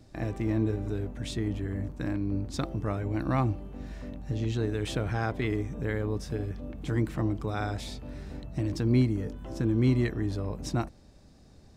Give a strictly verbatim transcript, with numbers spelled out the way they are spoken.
At the end of the procedure, then something probably went wrong. As usually they're so happy, they're able to drink from a glass, and it's immediate. It's an immediate result. It's not